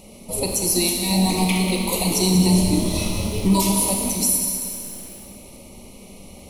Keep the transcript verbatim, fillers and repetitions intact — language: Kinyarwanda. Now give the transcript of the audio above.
fatizo yemewe n'amategeko agendana no gufata